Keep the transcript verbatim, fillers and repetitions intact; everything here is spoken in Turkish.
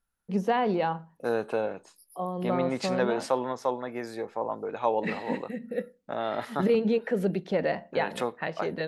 Güzel ya. Evet evet. Ondan Geminin içinde böyle sonra salına salına geziyor falan böyle havalı havalı. Ha. zengin kızı bir kere Evet, yani çok her şeyden